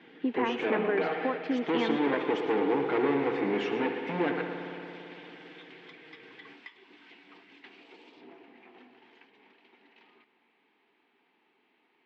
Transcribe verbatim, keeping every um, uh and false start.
Στο σημείο αυτό στο έργο, καλό είναι να θυμίσουμε τι ακριβώς.